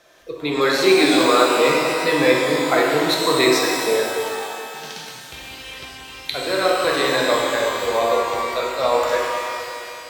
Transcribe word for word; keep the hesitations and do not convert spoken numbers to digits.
अपनी मर्जी की जुबान में अपने मेन्यू आइटम्स को देख सकते हैं। अगर आपका जेन अकाउंट है तो आप तब का आउट है,